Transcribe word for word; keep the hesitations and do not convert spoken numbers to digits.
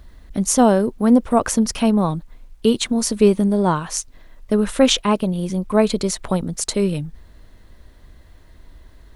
And so, when the paroxysms came on, each more severe than the last, there were fresh agonies and greater disappointments to him.